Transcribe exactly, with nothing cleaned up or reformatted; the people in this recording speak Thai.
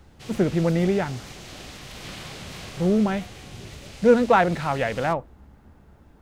รู้สึกพิมพ์วันนี้หรือยังรู้ไหมเรื่องนั้นกลายเป็นข่าวใหญ่ไปแล้ว